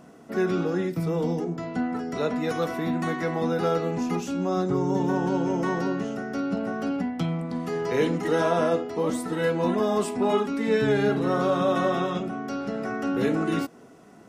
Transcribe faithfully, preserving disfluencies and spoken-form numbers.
que Él lo hizo, la tierra firme que modelaron sus manos. Entrad, postrémonos por tierra, bendición.